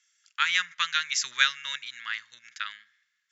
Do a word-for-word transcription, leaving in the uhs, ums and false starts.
Ayam Panggang is well known in my hometown.